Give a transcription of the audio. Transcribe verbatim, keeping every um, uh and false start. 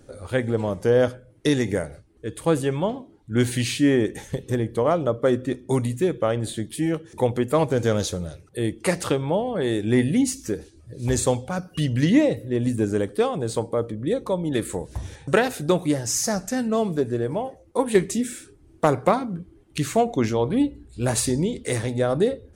réglementaire et légale. Et troisièmement, le fichier électoral n'a pas été audité par une structure compétente internationale. Et quatrièmement, les listes ne sont pas publiées, les listes des électeurs ne sont pas publiées comme il est faut. Bref, donc il y a un certain nombre d'éléments objectifs, palpables, qui font qu'aujourd'hui, la C E N I est regardée